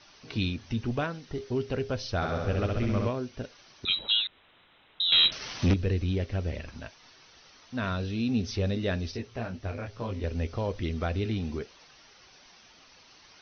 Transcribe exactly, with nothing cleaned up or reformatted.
chi, titubante, oltrepassava per la prima volta Libreria Caverna. Nasi inizia negli anni settanta a raccoglierne copie in varie lingue.